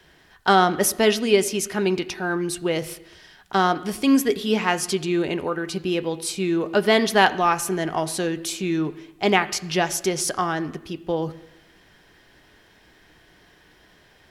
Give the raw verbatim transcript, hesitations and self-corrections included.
um, especially as he's coming to terms with um, the things that he has to do in order to be able to avenge that loss and then also to enact justice on the people